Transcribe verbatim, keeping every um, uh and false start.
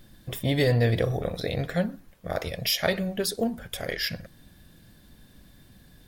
Und wie wir in der Wiederholung sehen können, war die Entscheidung des Unparteiischen.